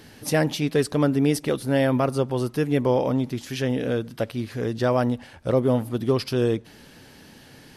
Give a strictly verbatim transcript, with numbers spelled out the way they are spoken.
Policjanci to jest komendy miejskie oceniają bardzo pozytywnie, bo oni tych ćwiczeń, takich działań robią w Bydgoszczy